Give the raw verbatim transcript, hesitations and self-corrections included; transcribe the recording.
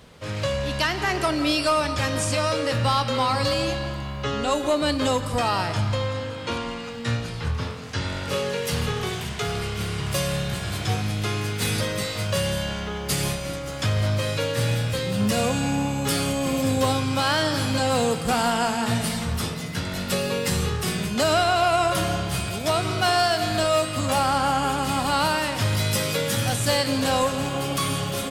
Y cantan conmigo en canción de Bob Marley, No Woman, No Cry. No woman, no cry. No woman, no cry. I said no